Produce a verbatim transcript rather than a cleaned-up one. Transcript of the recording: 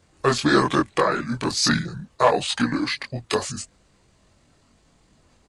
als wäre der Teil übersehen, ausgelöscht, und das ist